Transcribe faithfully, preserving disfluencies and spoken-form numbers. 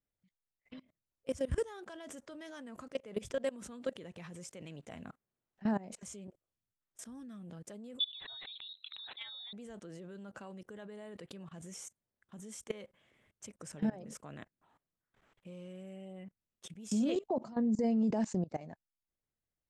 え、それ普段からずっとメガネをかけてる人でもその時だけ外してねみたいなはい。写真。そうなんだ。じゃあ日本ビザと自分の顔見比べられる時も外し、外してチェックされるんではい。すかね。へえ、厳しい。耳を完全に出すみたいな。